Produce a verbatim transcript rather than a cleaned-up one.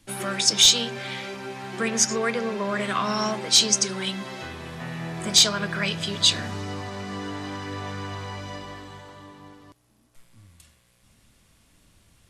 First, if she brings glory to the Lord in all that she's doing, then she'll have a great future.